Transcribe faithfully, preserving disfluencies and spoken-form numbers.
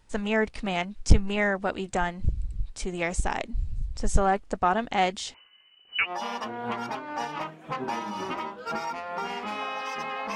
It's a mirrored command to mirror what we've done to the other side. So select the bottom edge.